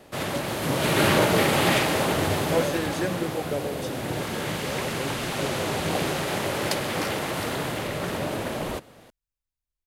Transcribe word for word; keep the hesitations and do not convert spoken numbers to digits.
Moi j'aime le mot garantie.